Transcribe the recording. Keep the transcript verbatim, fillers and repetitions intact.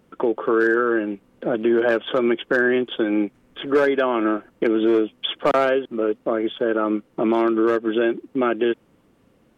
career, and I do have some experience, and it's a great honor. It was a surprise, but like I said, I'm I'm honored to represent my district.